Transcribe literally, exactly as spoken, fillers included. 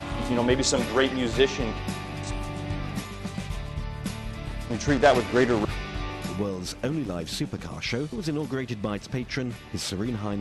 you know, maybe some great musician. We treat that with greater. The world's only live supercar show was inaugurated by its patron, His Serene Highness